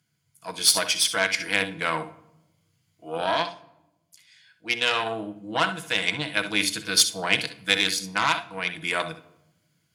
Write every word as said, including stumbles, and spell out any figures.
I'll just let you scratch your head and go, what? We know one thing, at least at this point, that is not going to be on the